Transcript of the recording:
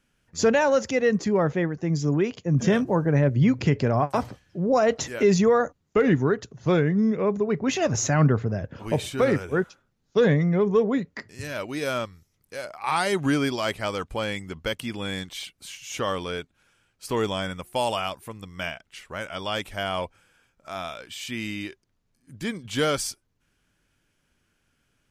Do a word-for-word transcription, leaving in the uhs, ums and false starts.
So now let's get into our favorite things of the week. And Tim, yeah. we're going to have you kick it off. What yeah. is your favorite thing of the week? We should have a sounder for that. We a should. favorite thing of the week. Yeah, we um, I really like how they're playing the Becky Lynch, Charlotte storyline and the fallout from the match, right? I like how uh, she didn't just